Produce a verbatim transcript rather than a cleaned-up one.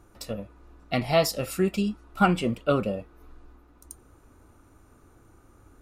and has a fruity, pungent odor.